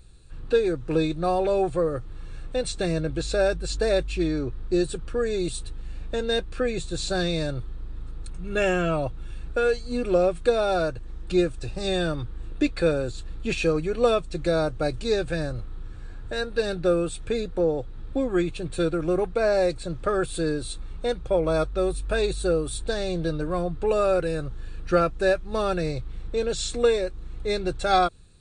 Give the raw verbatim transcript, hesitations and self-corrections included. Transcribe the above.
They're bleeding all over, and standing beside the statue is a priest, and that priest is saying, now, uh, you love God, give to him, because you show your love to God by giving. And then those people will reach into their little bags and purses and pull out those pesos stained in their own blood and drop that money in a slit in the top.